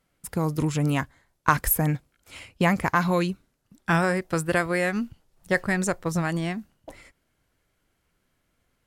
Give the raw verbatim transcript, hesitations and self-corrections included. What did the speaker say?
združenia Axen. Janka, ahoj. Ahoj, pozdravujem. Ďakujem za pozvanie.